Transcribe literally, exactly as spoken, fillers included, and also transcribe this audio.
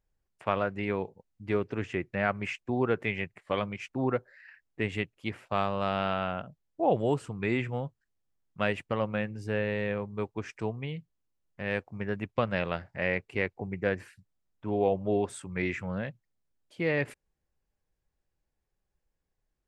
fala de, o- de outro jeito, né? A mistura, tem gente que fala mistura, tem gente que fala o almoço mesmo, mas pelo menos é o meu costume é comida de panela, é que é comida do almoço mesmo, né? Que é